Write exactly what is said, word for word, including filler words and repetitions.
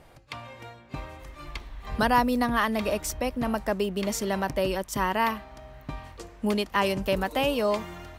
Marami na nga ang nag-expect na magka-baby na sila Mateo at Sarah. Ngunit ayon kay Mateo,